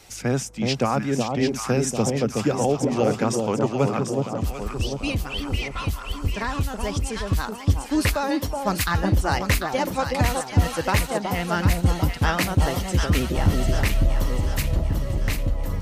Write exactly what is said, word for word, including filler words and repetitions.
fest, die Stadien stehen fest, das platziert auch unser Gast heute, Robert André. Spielfach. dreihundertsechzig Grad. Fußball von allen Seiten. Der Podcast mit Sebastian Hellmann und dreihundertsechzig Media.